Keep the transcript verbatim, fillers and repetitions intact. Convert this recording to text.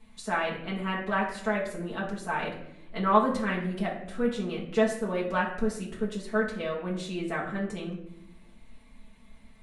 side and had black stripes on the upper side, and all the time he kept twitching it just the way Black Pussy twitches her tail when she is out hunting.